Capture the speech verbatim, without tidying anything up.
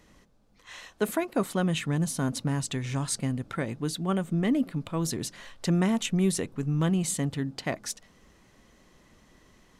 The Franco-Flemish Renaissance master Josquin de Prez was one of many composers to match music with money-centered text.